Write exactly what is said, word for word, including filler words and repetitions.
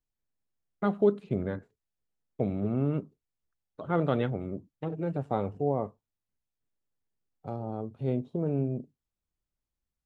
ถ้าพูดถึงนะผมถ้าเป็นตอนเนี้ยผมน่าน่าจะฟังพวกเอ่อเพลงที่มัน